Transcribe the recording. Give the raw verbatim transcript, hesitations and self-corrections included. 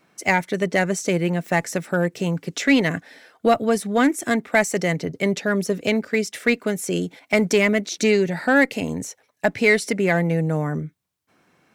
after the devastating effects of Hurricane Katrina, what was once unprecedented in terms of increased frequency and damage due to hurricanes appears to be our new norm.